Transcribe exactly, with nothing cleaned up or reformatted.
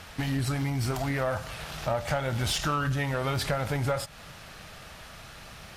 It usually means that we are uh, kind of discouraging or those kind of things. That's